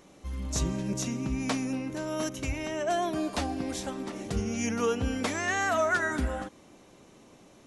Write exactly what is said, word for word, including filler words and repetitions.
静静的天空上，一轮月儿圆。